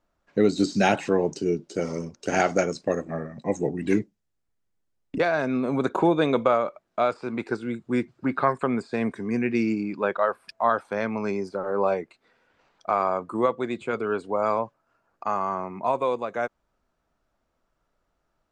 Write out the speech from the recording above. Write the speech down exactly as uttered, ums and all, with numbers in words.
it was just natural to to to have that as part of our of what we do. Yeah, and the cool thing about us, and because we, we, we come from the same community, like our our families are like uh, grew up with each other as well. Um, although like I